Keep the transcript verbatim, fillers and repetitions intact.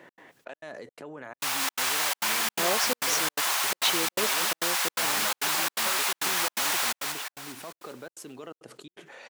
انا اتكون عندي نظره تواصل بيفكر بس مجرد تفكير